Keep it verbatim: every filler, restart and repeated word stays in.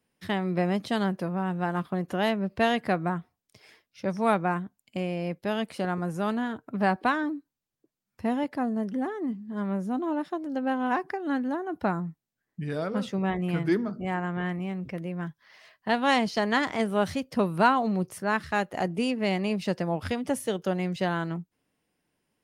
לכם באמת שנה טובה, ואנחנו נתראה בפרק הבא, שבוע הבא, אה, פרק של אמזונה, והפעם פרק על נדל"ן. אמזונה הולכת לדבר רק על נדל"ן הפעם. יאללה, משהו מעניין. קדימה. יאללה, מעניין, קדימה. חבר'ה, שנה אזרחית טובה ומוצלחת, עדי ויניב, שאתם עורכים את הסרטונים שלנו.